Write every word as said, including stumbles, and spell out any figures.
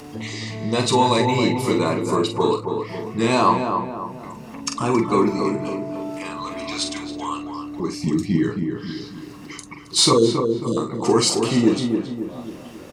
And that's all I need for that first bullet. Now, I would go to the internet, and let me just do one with you here. So, uh, of course, the key is